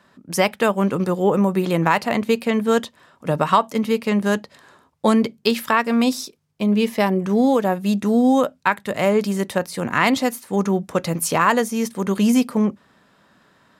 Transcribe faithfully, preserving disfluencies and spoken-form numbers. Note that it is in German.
Sektor rund um Büroimmobilien weiterentwickeln wird oder überhaupt entwickeln wird. Und ich frage mich, inwiefern du oder wie du aktuell die Situation einschätzt, wo du Potenziale siehst, wo du Risiken